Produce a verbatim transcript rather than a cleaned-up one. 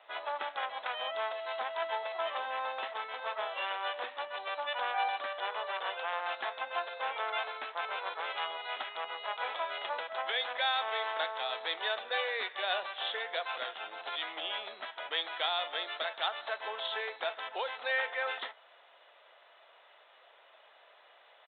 Vem cá, vem pra cá, vem minha nega, chega pra junto de mim. Vem cá, vem pra cá, se aconchega, pois nega eu te